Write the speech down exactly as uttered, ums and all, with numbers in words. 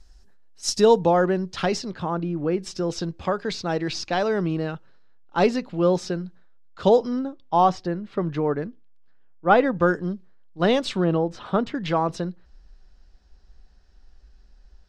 Still Barban, Tyson Conde, Wade Stilson, Parker Snyder, Skylar Amina, Isaac Wilson, Colton Austin from Jordan, Ryder Burton, Lance Reynolds, Hunter Johnson,